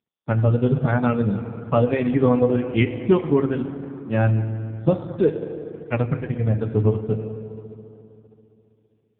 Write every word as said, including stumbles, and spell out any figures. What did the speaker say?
കണ്ടോ, അതിൻ്റെ ഒരു ഫാനാണ് ഞാൻ. അപ്പം അതിനെ എനിക്ക് തോന്നുന്നത് ഏറ്റവും കൂടുതൽ ഞാൻ ഫസ്റ്റ് കടപ്പെട്ടിരിക്കുന്ന എൻ്റെ സുഹൃത്ത്